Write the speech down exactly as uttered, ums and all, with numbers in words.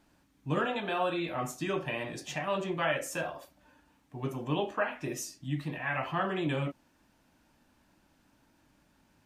Learning a melody on steel pan is challenging by itself, but with a little practice, you can add a harmony note